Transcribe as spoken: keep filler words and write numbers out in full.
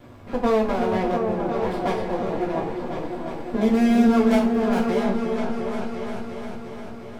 Kapag maalala ko na ustas ko ito. Hindi na ulang ko natin.